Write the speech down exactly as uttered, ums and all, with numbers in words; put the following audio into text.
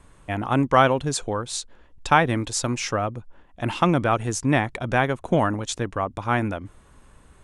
and unbridled his horse, tied him to some shrub, and hung about his neck a bag of corn which they brought behind them.